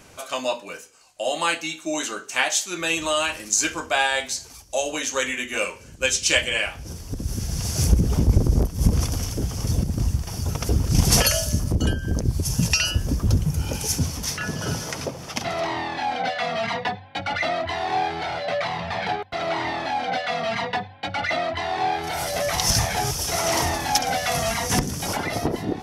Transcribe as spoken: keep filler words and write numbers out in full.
I've come up with. All my decoys are attached to the main line and zipper bags always ready to go. Let's check it out.